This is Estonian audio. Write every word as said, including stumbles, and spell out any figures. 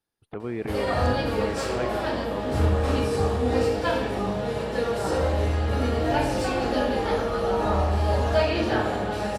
võiri juures.